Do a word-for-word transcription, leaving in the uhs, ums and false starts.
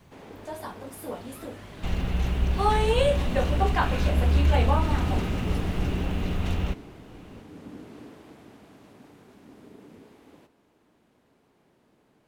เจ้าสาวต้องสวยที่สุดเฮ้ยเดี๋ยวคุณต้องกลับไปเขียนสคริปต์เลยว่ามาของ